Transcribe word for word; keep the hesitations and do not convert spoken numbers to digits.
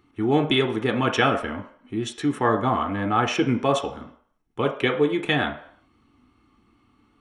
You won't be able to get much out of him. He's too far gone, and I shouldn't bustle him. But get what you can.